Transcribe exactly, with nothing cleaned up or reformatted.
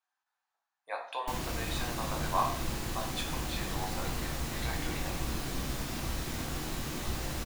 やっと乗った電車の中ではあっちこっちへ飛ばされてぐちゃぐちゃになります。